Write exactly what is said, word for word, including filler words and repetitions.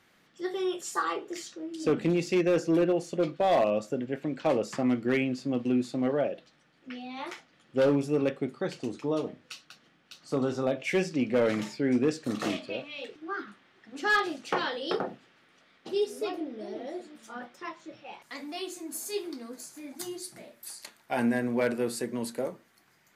Looking inside the screen. So can you see those little sort of bars that are different colours? Some are green, some are blue, some are red. Yeah. Those are the liquid crystals glowing. So there's electricity going through this computer. Hey, hey, hey. Wow. Charlie, Charlie, these signals are attached to here. And they send signals to these bits. And then where do those signals go?